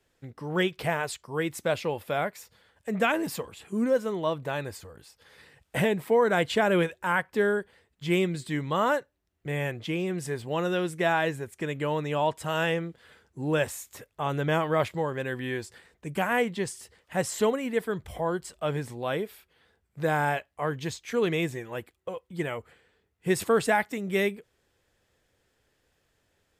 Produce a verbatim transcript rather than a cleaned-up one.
Great cast, great special effects, and dinosaurs. Who doesn't love dinosaurs? And for it, I chatted with actor James Dumont. Man, James is one of those guys that's going to go on the all-time list on the Mount Rushmore of interviews. The guy just has so many different parts of his life that are just truly amazing. Like, you know, his first acting gig